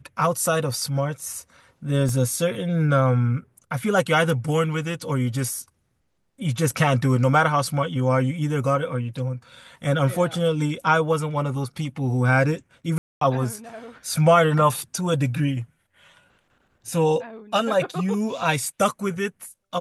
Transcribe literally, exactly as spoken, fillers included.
outside of smarts, there's a certain um I feel like you're either born with it or you just you just can't do it. No matter how smart you are, you either got it or you don't. And Yeah. unfortunately, I wasn't one of those people who had it, even though I Oh was no. smart enough to a degree. So Oh no. unlike you, I stuck with it up